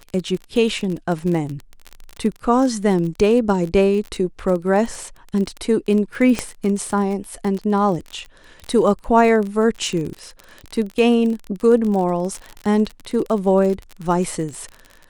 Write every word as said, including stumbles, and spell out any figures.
education of men, to cause them day by day to progress and to increase in science and knowledge, to acquire virtues, to gain good morals, and to avoid vices,